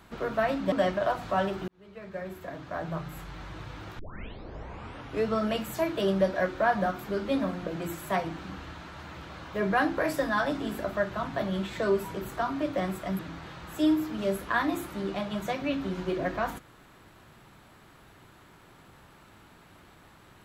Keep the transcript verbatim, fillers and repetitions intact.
Provide the level of quality with regards to our products. We will make certain that our products will be known by the society. The brand personalities of our company shows its competence, and since we use honesty and integrity with our customers,